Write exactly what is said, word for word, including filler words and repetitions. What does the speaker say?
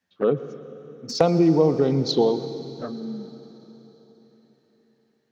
growth. In sandy, well-drained soil, um,